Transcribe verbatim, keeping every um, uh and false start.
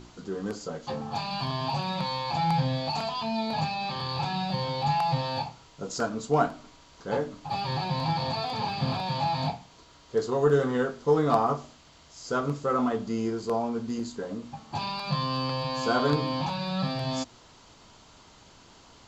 Doing this section. That's sentence one. Okay? Okay, so what we're doing here, pulling off, seventh fret on my D, this is all on the D string. Seven,